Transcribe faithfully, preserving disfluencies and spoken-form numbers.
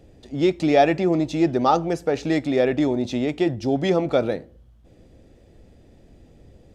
ये क्लियरिटी होनी चाहिए दिमाग में, स्पेशली ये क्लियरिटी होनी चाहिए कि जो भी हम कर रहे हैं